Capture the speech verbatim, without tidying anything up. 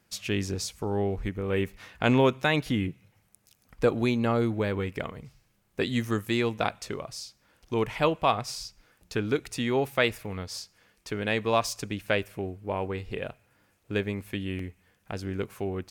Jesus for all who believe. And Lord, thank you that we know where we're going, that you've revealed that to us. Lord, help us to look to your faithfulness to enable us to be faithful while we're here, living for you as we look forward